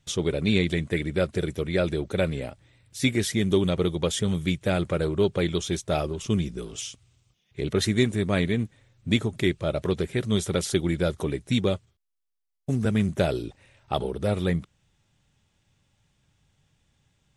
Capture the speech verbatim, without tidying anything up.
La soberanía y la integridad territorial de Ucrania sigue siendo una preocupación vital para Europa y los Estados Unidos. El presidente Biden dijo que para proteger nuestra seguridad colectiva, es fundamental abordar la